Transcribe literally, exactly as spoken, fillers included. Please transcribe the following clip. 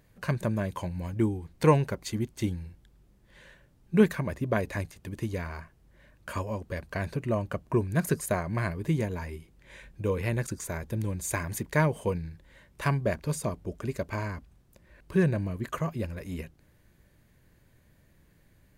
คำทำนายของหมอดูตรงกับชีวิตจริงด้วยคำอธิบายทางจิตวิทยาเขาออกแบบการทดลองกับกลุ่มนักศึกษามหาวิทยาลัยโดยให้นักศึกษาจำนวนสามสิบเก้าคนทำแบบทดสอบบุคลิกภาพเพื่อนำมาวิเคราะห์อย่างละเอียด